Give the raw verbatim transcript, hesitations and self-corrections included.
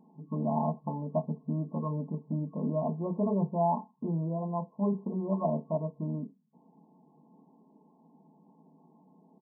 chocoladas, con mi cafecito, con mi tecito. Ya, yo quiero que sea invierno full frío para estar así